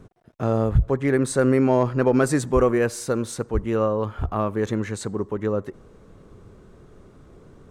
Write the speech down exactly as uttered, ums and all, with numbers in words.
Podílím se mimo, nebo mezisborově jsem se podílel a věřím, že se budu podílet